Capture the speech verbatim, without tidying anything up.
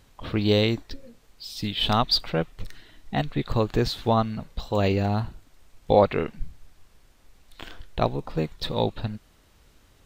create C sharp script, and we call this one player border. Double click to open